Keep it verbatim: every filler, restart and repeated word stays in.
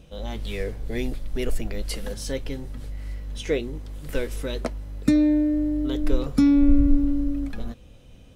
Add your ring middle finger to the second string, third fret, let go.